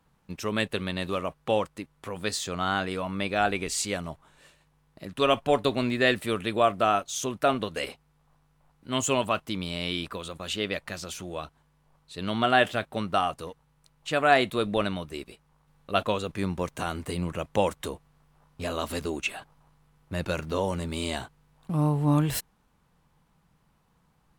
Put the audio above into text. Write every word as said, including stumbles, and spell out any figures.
intromettermi nei tuoi rapporti professionali o amicali che siano. Il tuo rapporto con Di Delfio riguarda soltanto te. Non sono fatti miei cosa facevi a casa sua. Se non me l'hai raccontato, ci avrai i tuoi buoni motivi. La cosa più importante in un rapporto è la fiducia. Me perdoni, Mia. Oh, Wolf.